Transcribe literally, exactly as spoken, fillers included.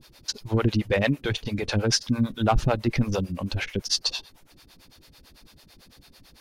wurde die Band durch den Gitarristen Luther Dickinson unterstützt.